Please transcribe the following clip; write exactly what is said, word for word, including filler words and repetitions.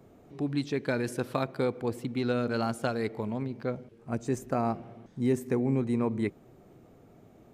publice care să facă posibilă relansarea economică. Acesta este unul din obiective.